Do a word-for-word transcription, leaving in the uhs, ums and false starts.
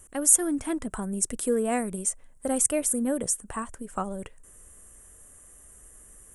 I was so intent upon these peculiarities that I scarcely noticed the path we followed.